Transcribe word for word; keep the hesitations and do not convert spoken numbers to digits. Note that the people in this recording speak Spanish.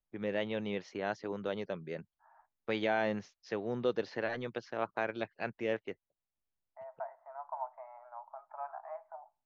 Primer año de universidad, segundo año también. Pues ya en segundo, tercer año empecé a bajar la cantidad de fiestas. Epa, y si uno como que no controla eso,